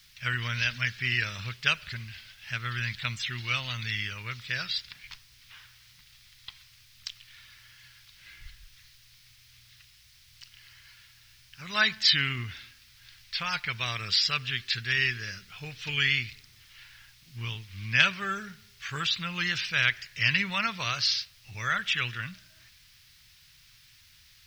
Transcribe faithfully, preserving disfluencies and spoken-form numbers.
Everyone that might be uh, hooked up can have everything come through well on the uh, webcast. I would like to talk about a subject today that hopefully will never personally affect any one of us or our children,